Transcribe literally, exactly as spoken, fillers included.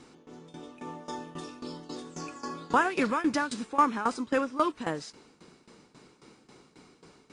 Why don't you run down to the farmhouse and play with Lopez?